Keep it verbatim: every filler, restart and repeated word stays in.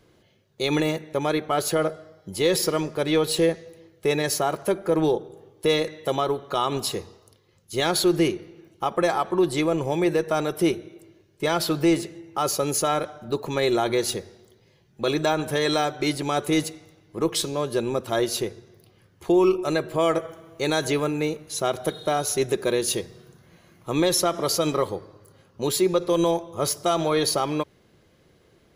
એમણે તમારી પાછળ જે શ્રમ કર્યો છે તેને સાર્થક કરવો તે તમારું કામ છે. જ્યાં સુધી આપણે આપણું જીવન હોમી દેતા નથી ત્યાં સુધી જ આ સંસાર દુઃખમય લાગે છે. બલિદાન થયેલા બીજમાંથી જ વૃક્ષનો જન્મ થાય છે. ફૂલ અને ફળ એના જીવનની સાર્થકતા સિદ્ધ કરે છે. હંમેશા પ્રસન્ન રહો. મુસીબતોનો હસતા મોએ સામનો